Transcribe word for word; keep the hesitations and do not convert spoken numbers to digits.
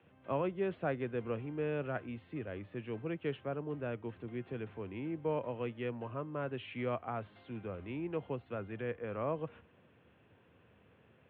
آقای سید ابراهیم رئیسی رئیس جمهور کشورمون در گفتگوی تلفنی با آقای محمد شیاع السودانی نخست وزیر عراق